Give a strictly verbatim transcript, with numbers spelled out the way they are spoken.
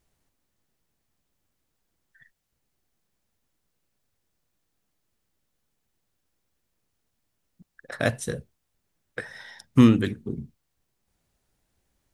अच्छा। हम्म, बिल्कुल।